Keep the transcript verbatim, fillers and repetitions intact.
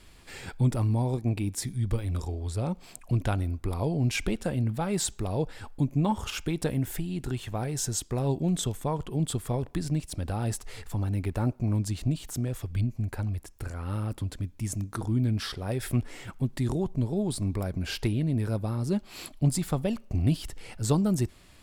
Und am Morgen geht sie über in Rosa und dann in Blau und später in Weißblau und noch später in fedrig-weißes Blau und so fort und so fort, bis nichts mehr da ist von meinen Gedanken und sich nichts mehr verbinden kann mit Draht und mit diesen grünen Schleifen, und die roten Rosen bleiben stehen in ihrer Vase und sie verwelken nicht, sondern sie